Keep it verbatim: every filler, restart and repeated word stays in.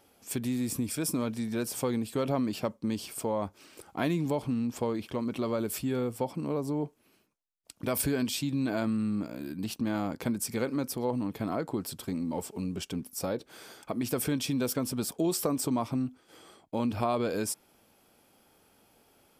Für die, die es nicht wissen oder die die letzte Folge nicht gehört haben, ich habe mich vor einigen Wochen, vor ich glaube mittlerweile vier Wochen oder so, dafür entschieden, ähm, nicht mehr, keine Zigaretten mehr zu rauchen und keinen Alkohol zu trinken auf unbestimmte Zeit. Habe mich dafür entschieden, das Ganze bis Ostern zu machen und habe es